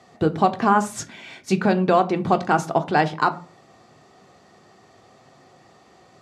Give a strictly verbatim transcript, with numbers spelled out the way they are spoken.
Podcasts. Sie können dort den Podcast auch gleich ab